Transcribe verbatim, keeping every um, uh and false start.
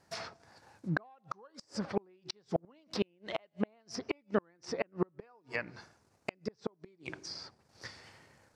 God gracefully just winking at man's ignorance and rebellion and disobedience.